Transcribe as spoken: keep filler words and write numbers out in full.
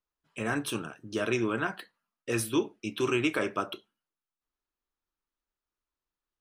Erantzuna jarri duenak ez du iturririk aipatu.